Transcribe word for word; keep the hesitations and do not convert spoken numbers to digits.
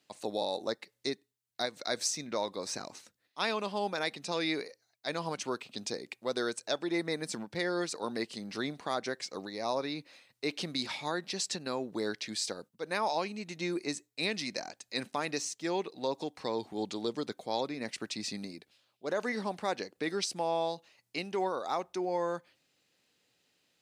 off the wall. Like it, I've I've seen it all go south. I own a home, and I can tell you, I know how much work it can take. Whether it's everyday maintenance and repairs or making dream projects a reality, it can be hard just to know where to start. But now all you need to do is Angie that and find a skilled local pro who will deliver the quality and expertise you need. Whatever your home project, big or small, indoor or outdoor,